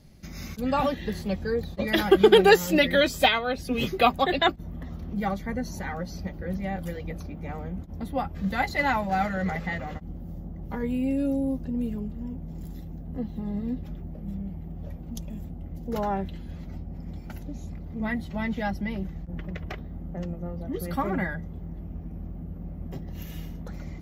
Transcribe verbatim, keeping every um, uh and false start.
Even got like the Snickers. You're not the Snickers sour sweet gone. Y'all try the sour Snickers yet? It really gets you going. That's what. Did I say that out loud or in my head on it? Are you gonna be home tonight? Mm-hmm. Okay. Why? Just, why didn't you, why didn't you ask me? I don't know, that was actually Who's Connor?